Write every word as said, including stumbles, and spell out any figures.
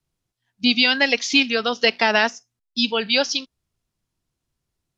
Vivió en el exilio dos décadas y volvió cinco